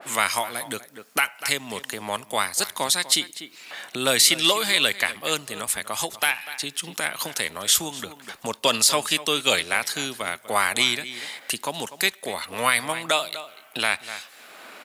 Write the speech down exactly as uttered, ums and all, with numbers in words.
và họ lại được tặng thêm một cái món quà rất có giá trị. Lời xin lỗi hay lời cảm ơn thì nó phải có hậu tạ, chứ chúng ta không thể nói suông được. Một tuần sau khi tôi gửi lá thư và quà đi đó, thì có một kết quả ngoài mong đợi là